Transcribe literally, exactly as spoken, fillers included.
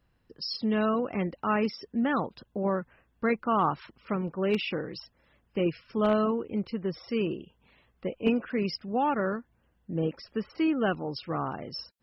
snow and ice melt or break off from glaciers. They flow into the sea. The increased water makes the sea levels rise.